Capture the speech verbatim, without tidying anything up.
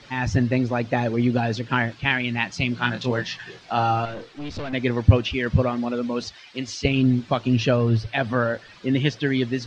and things like that, where you guys are kind of carrying that same kind of torch. Uh, we saw a Negative Approach here put on one of the most insane fucking shows ever in the history of this